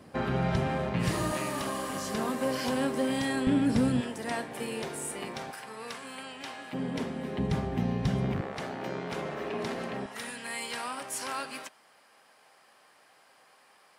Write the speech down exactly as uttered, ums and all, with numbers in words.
Jag behövde en hundradel sekund. Nu när jag har tagit